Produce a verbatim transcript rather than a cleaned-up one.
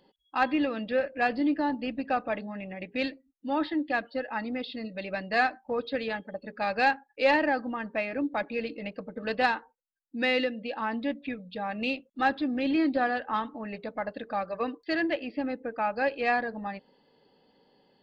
அதில் ஒன்று ரஜினிகாந்த் தீபிகா படுகோனின் நடிப்பில் மோஷன் கேப்சர் அனிமேஷனில் வெளிவந்த கோச்சடியான் படத்திற்காக ஏ ஆர் ரகுமான் பெயரும் பட்டியலில் இணைக்கப்பட்டுள்ளது. மேலும் தி ஹண்ட்ரட் ஃபியூட் ஜார்னி மற்றும் மில்லியன் டாலர் ஆர்ம் உள்ளிட்ட படத்திற்காகவும் சிறந்த இசையமைப்புக்காக ஏ ஆர் ரகுமான்